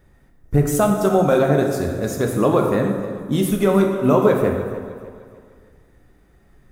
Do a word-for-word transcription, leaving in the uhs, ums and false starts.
백삼 점 오 메가헤르츠 에스비에스 러브 에프엠 이수경의 러브 에프엠